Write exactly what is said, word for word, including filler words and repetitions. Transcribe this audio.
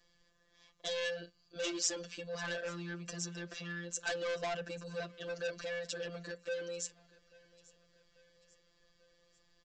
And maybe some people had it earlier because of their parents. I know a lot of people who have immigrant parents or immigrant families